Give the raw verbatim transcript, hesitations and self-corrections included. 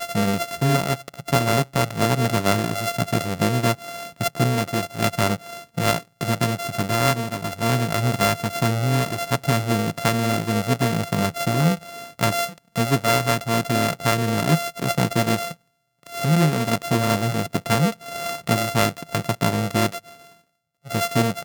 Wenn man jetzt früher oft schon erlebt hat, weil mittlerweile ist es tatsächlich weniger, dass Kunden natürlich gesagt haben, ja, ich habe ja nichts zu verbergen oder was wollen denn Angreifer von mir, ich habe ja hier keine sensiblen Informationen. Dass diese Wahrheit heute keine mehr ist, ist natürlich vielen unserer Zuhörer sicherlich bekannt, dass es halt einfach darum geht, das Thema